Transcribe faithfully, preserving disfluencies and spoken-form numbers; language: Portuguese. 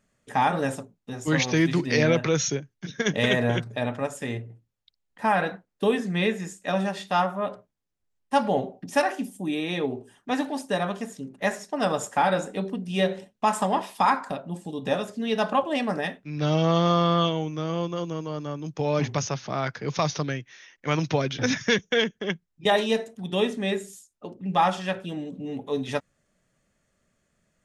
caro nessa, nessa Gostei do frigideira, era né? pra ser. Era, era pra ser. Cara, dois meses ela já estava. Tá bom, será que fui eu? Mas eu considerava que, assim, essas panelas caras, eu podia passar uma faca no fundo delas que não ia dar problema, né? Não, não, não, não, não, não, não pode passar faca. Eu faço também, mas não pode. E aí, é, tipo, dois meses, embaixo já tinha um, um- já